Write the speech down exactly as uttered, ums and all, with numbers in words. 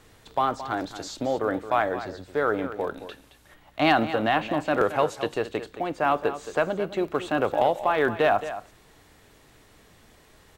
response times to smoldering fires is very important. And the National Center of Health Statistics points out that seventy-two percent of all fire deaths